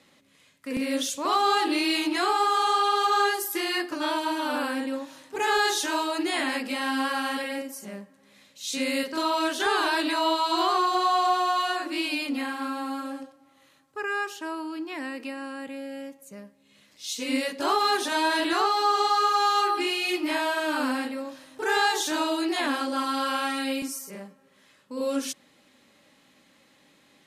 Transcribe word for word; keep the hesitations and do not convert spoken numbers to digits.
Krišpolinio stiklalių prašau negerti, šito žalio vyne. Prašau negerti, šito žalio vynelių, prašau nelaisi už